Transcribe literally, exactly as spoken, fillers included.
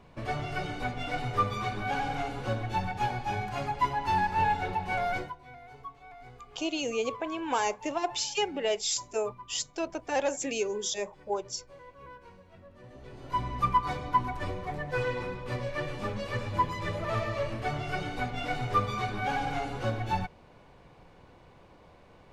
Кирилл, я не понимаю, ты вообще, блядь, что? Что-то-то разлил уже хоть.